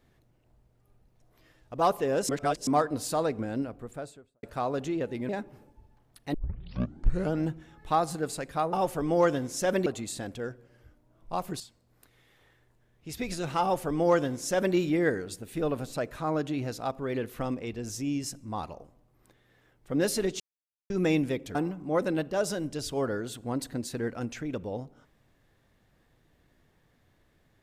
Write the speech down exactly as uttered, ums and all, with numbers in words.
About this, Martin Seligman, a professor of psychology at the University and positive psychology for more than seventy Center, offers. He speaks of how for more than seventy years the field of psychology has operated from a disease model. From this it achieved two main victories. One, more than a dozen disorders once considered untreatable